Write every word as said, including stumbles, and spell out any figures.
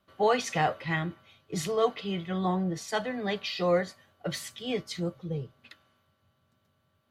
Boy Scout camp is located along the southern lake shores of Skiatook Lake.